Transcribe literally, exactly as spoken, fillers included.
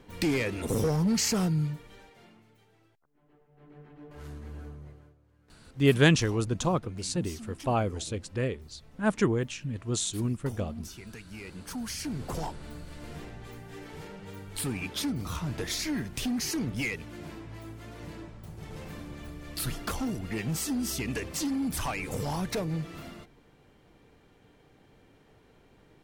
点黄山. The adventure was the talk of the city for five or six days, after which it was soon forgotten. 最震撼的视听盛宴，最扣人心弦的精彩华章。